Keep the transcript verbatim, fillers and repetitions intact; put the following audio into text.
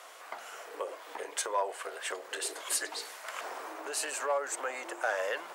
Well, getting too old for the short distances. This is Rosemead Anne.